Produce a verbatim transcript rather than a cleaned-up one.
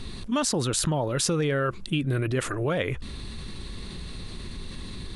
Mussels are smaller, so they are eaten in a different way.